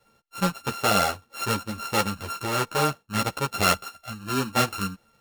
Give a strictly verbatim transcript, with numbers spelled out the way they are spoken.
Click the file, taking seven historical medical texts and reinventing